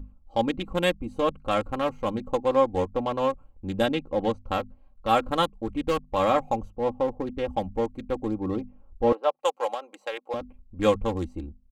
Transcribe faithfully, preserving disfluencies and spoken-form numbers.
সমিতিখনে পিছত কাৰখানাৰ শ্ৰমিকসকলৰ বৰ্তমানৰ নিদানিক অৱস্থাক কাৰখানাত অতীতত পাৰাৰ সংস্পৰ্শৰ সৈতে সম্পৰ্কিত কৰিবলৈ পৰ্যাপ্ত প্ৰমাণ বিচাৰি পোৱাত ব্যৰ্থ হৈছিল।